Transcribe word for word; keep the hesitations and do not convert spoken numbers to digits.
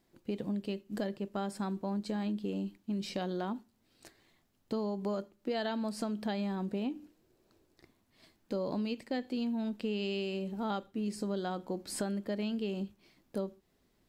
फिर उनके घर के पास हम पहुंच जाएंगे इंशाल्लाह। तो बहुत प्यारा मौसम था यहाँ पे। तो उम्मीद करती हूँ कि आप भी इस व्लॉग को पसंद करेंगे। तो